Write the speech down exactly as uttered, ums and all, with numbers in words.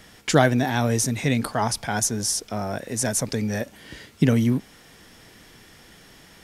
driving the alleys and hitting cross passes, uh, is that something that, you know, you